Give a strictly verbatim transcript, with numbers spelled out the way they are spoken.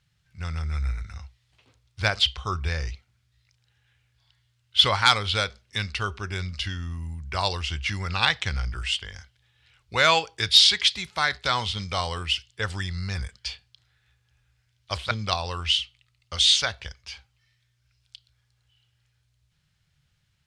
No, no, no, no, no, no. That's per day. So how does that interpret into dollars that you and I can understand? Well, it's sixty-five thousand dollars every minute, one thousand dollars a second.